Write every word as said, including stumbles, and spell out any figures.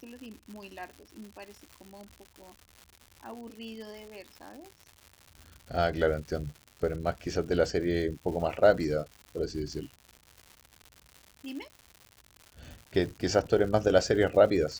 capítulos y muy largos, y me parece como un poco aburrido de ver, ¿sabes? Ah, claro, entiendo. Pero es más quizás de la serie un poco más rápida, por así decirlo. Dime. Que quizás tú eres más de las series rápidas.